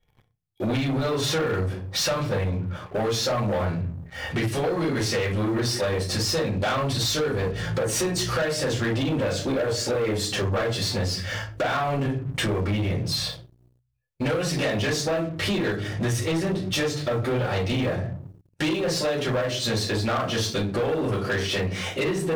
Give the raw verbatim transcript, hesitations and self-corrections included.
we will serve something or someone. Before we were saved, we were slaves to sin, bound to serve it. But since Christ has redeemed us, we are slaves to righteousness, bound to obedience. Notice again, just like Peter, this isn't just a good idea. Being a slave to righteousness is not just the goal of a Christian, it is the